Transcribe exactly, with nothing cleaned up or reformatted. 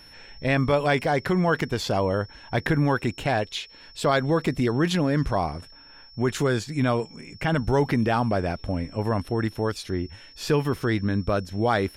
And but like I couldn't work at the Cellar, I couldn't work at Catch, so I'd work at the original Improv, which was, you know, kind of broken down by that point over on forty-fourth Street. Silver Friedman, Bud's wife,